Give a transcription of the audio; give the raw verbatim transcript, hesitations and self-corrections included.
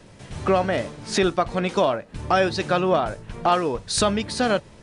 ক্ৰমে শিল্পা খনিকৰ, আয়ুষী কালুৱাৰ আৰু সমীক্ষা